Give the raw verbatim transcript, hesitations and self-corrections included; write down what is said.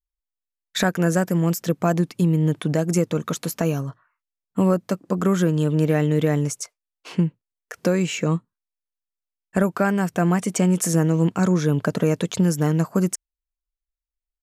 Шаг назад, и монстры падают именно туда, где я только что стояла. Вот так погружение в нереальную реальность. Хм, кто еще? Рука на автомате тянется за новым оружием, которое я точно знаю находится